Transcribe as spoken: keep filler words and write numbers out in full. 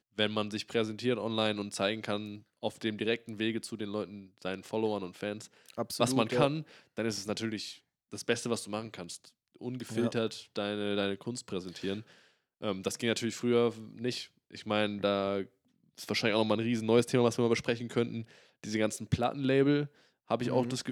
wenn man sich präsentiert online und zeigen kann, auf dem direkten Wege zu den Leuten, seinen Followern und Fans, Absolut, was man ja. kann, dann ist es natürlich das Beste, was du machen kannst. Ungefiltert ja. deine, deine Kunst präsentieren. Ähm, das ging natürlich früher nicht. Ich meine, da ist wahrscheinlich auch nochmal ein riesen neues Thema, was wir mal besprechen könnten. Diese ganzen Plattenlabel, habe ich mhm. auch das Gefühl,